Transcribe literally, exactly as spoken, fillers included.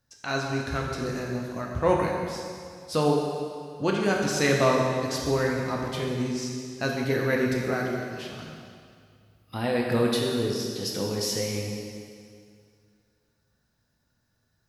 as we come to the end of our programs. So what do you have to say about exploring opportunities as we get ready to graduate, Nishan? My go-to is just always saying,